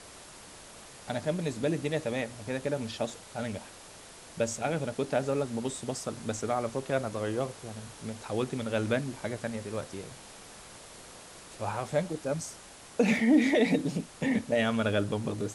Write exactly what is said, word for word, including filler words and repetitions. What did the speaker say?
انا كان بالنسبه لي الدنيا تمام، أنا كده كده مش هسقط هنجح. بس عارف انا كنت عايز اقول لك ببص بصه، بس ده على فكره انا اتغيرت يعني، من- اتحولت من غلبان لحاجه تانية دلوقتي يعني. فحرفيا كنت امس لا يا عم انا غلبان برضه.